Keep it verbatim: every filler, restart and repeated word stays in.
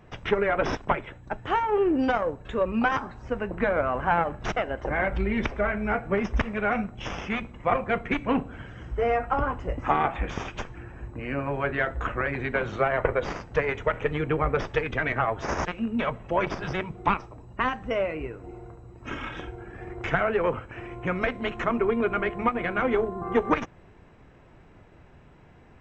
It's purely out of spite. A pound note to a mouse of a girl. How charitable. At least I'm not wasting it on cheap, vulgar people. They're artists. Artists? You with your crazy desire for the stage. What can you do on the stage anyhow? Sing? Your voice is impossible. How dare you? Carol, you, you made me come to England to make money, and now you, you waste...